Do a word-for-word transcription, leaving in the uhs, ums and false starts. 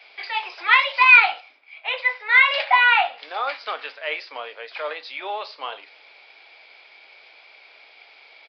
Looks like a smiley face! It's a smiley face! No, it's not just a smiley face, Charlie. It's your smiley face.